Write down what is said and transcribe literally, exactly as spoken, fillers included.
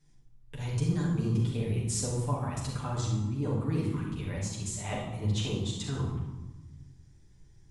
But I did not mean to carry it so far as to cause you real grief, my dearest, he said, in a changed tone.